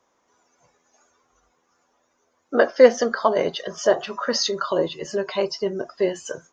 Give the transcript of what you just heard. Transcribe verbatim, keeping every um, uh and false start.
McPherson College and Central Christian College is located in McPherson.